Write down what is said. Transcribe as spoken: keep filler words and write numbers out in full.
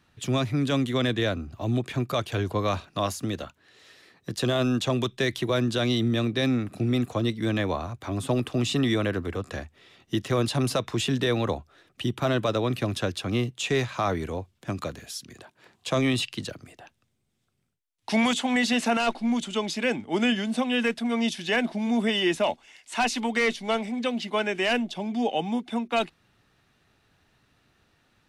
중앙행정기관에 대한 업무평가 결과가 나왔습니다. 지난 정부 때 기관장이 임명된 국민권익위원회와 방송통신위원회를 비롯해 이태원 참사 부실 대응으로 비판을 받아온 경찰청이 최하위로 평가됐습니다. 정윤식 기자입니다. 국무총리실 산하 국무조정실은 오늘 윤석열 대통령이 주재한 국무회의에서 사십오 개 중앙행정기관에 대한 정부 업무평가